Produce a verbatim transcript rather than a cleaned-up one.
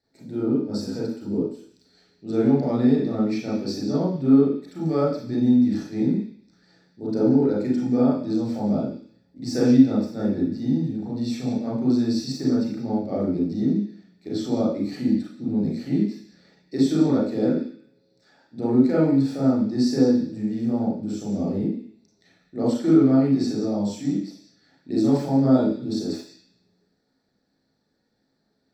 de Masechet Ktubot. Nous avions parlé dans la Mishnah précédente de Ktubat Benin Dichrin, notamment la Ketouba des enfants mâles. Il s'agit d'un Tnaï Beddin, d'une condition imposée systématiquement par le Beddin, qu'elle soit écrite ou non écrite, et selon laquelle, dans le cas où une femme décède du vivant de son mari, lorsque le mari décédera ensuite, les enfants mâles de cette